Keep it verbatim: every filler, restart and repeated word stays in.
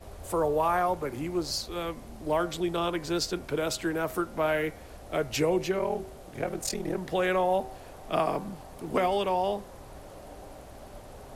for a while, but he was uh, largely non-existent. Pedestrian effort by uh, JoJo. We haven't seen him play at all, um, well at all.